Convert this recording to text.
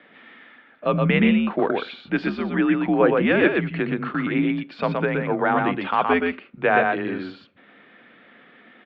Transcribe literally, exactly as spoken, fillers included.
A mini course. This is a really cool idea if you can create something around a topic that is